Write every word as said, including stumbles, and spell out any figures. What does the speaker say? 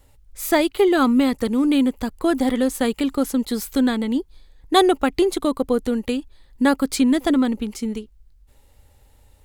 సైకిళ్ళు అమ్మే అతను నేను తక్కువ ధరలో సైకిల్ కోసం చూస్తున్నానని నన్ను పట్టించుకోకపోతుంటే నాకు చిన్నతనమనిపించింది.